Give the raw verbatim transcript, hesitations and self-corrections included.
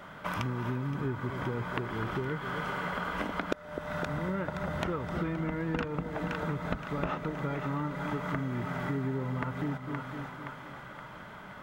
Medium is the plastic right there. Alright, so same area, let's put back on, put some of these little notches.